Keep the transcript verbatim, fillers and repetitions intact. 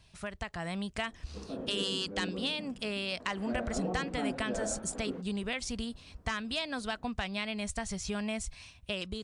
oferta académica. Eh, también eh, algún representante de Kansas State University también nos va a acompañar en estas sesiones eh,